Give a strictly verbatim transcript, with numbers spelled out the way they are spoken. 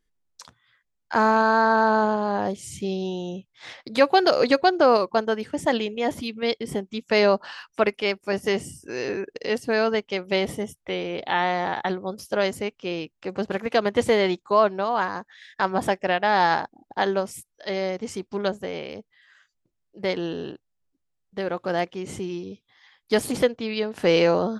Ay, sí. Yo cuando, yo cuando, cuando dijo esa línea sí me sentí feo, porque pues es, eh, es feo de que ves este a- al monstruo ese que, que pues prácticamente se dedicó, ¿no? A, a masacrar a, a los eh, discípulos de, del, de Brokodakis y yo sí sentí bien feo.